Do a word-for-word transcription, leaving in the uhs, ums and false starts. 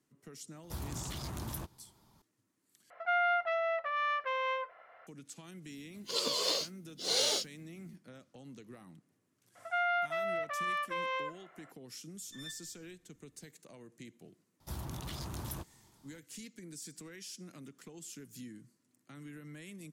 Personnel is out. For the time being, suspended training uh, on the ground. And we are taking all precautions necessary to protect our people. We are keeping the situation under close review, and we remain in